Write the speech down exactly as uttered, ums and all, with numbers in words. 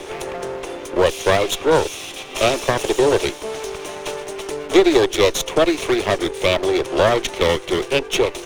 What drives growth and profitability? VideoJet's twenty-three hundred family of large character inkjet